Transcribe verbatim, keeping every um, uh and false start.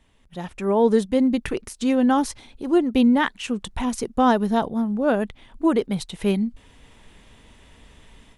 But after all there's been betwixt you and us, it wouldn't be natural to pass it by without one word, would it, Mister Finn?"